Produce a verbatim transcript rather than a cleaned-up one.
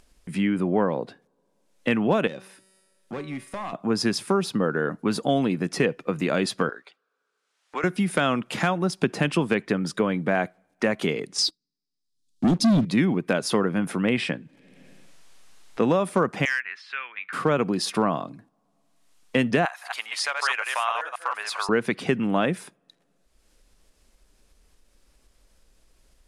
view the world? And what if what you thought was his first murder was only the tip of the iceberg? What if you found countless potential victims going back decades? What do you do with that sort of information? The love for a parent is so incredibly strong. In death, can you separate a father from his horrific hidden life?